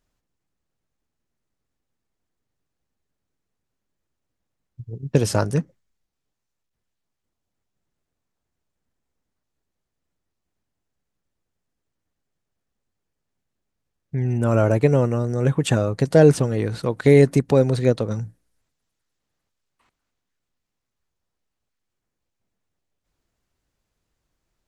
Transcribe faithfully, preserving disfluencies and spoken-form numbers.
Interesante. No, la verdad que no, no, no lo he escuchado. ¿Qué tal son ellos? ¿O qué tipo de música tocan?